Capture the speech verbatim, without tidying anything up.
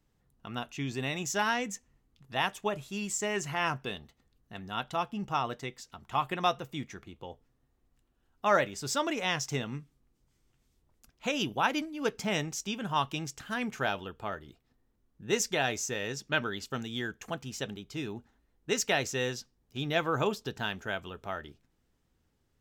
I'm not choosing any sides. That's what he says happened. I'm not talking politics. I'm talking about the future, people. Alrighty, so somebody asked him, hey, why didn't you attend Stephen Hawking's time traveler party? This guy says, remember, he's from the year twenty seventy-two. This guy says he never hosted a time traveler party.